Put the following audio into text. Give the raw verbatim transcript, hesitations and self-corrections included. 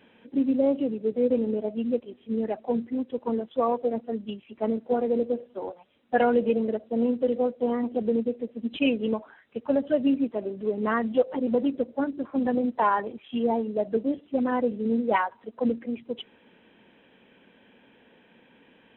Privilegio di vedere le meraviglie che il Signore ha compiuto con la sua opera salvifica nel cuore delle persone. Parole di ringraziamento rivolte anche a Benedetto sedicesimo, che con la sua visita del due maggio ha ribadito quanto fondamentale sia il doversi amare gli uni gli altri come Cristo ci